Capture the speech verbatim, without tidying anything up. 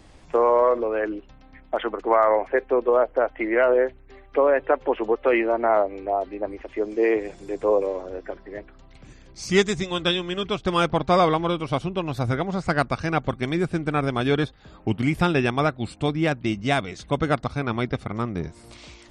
todo lo de la Supercopa de Baloncesto, todas estas actividades, todas estas, por supuesto, ayudan a la dinamización de, de todos los establecimientos. siete y cincuenta y un minutos, tema de portada, hablamos de otros asuntos, nos acercamos hasta Cartagena porque medio centenar de mayores utilizan la llamada custodia de llaves. COPE Cartagena, Maite Fernández.